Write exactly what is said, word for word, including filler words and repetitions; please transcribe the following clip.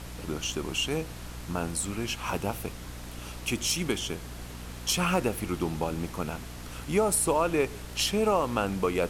داشته باشه منظورش هدفه که چی بشه، چه هدفی رو دنبال میکنم، یا سوال چرا من باید